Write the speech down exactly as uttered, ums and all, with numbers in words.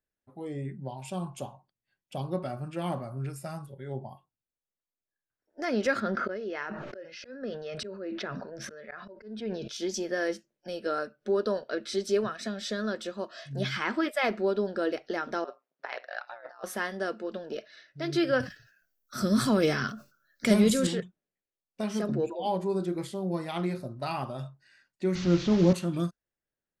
会往上涨，涨个百分之二、百分之三左右吧。那你这很可以啊，本身每年就会涨工资，然后根据你职级的那个波动，呃，职级往上升了之后，你嗯还会再波动个两两到百二到三的波动点，但这个嗯，很好呀，感觉但是就是但是怎么说，香饽饽。澳洲的这个生活压力很大的，就是生活成本。